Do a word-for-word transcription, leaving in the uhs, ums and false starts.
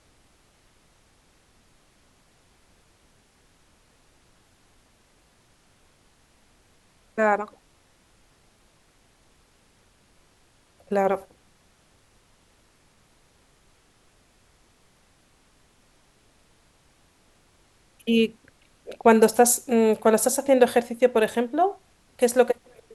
Claro, claro. Y cuando estás, mm, cuando estás haciendo ejercicio, por ejemplo, ¿qué es lo que